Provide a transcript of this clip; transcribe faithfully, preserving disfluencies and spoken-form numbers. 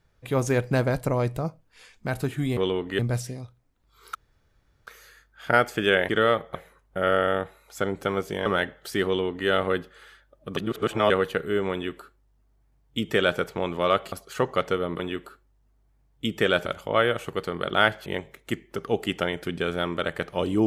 ki azért nevet rajta, mert hogy hülyén beszél. Hát figyelj, Kira, uh, szerintem ez ilyen meg pszichológia, hogy a gyújtosnál, hogyha ő mondjuk ítéletet mond valaki, azt sokkal többen mondjuk ítéletet hallja, sokkal többen látja, ilyen okítani tudja az embereket a jó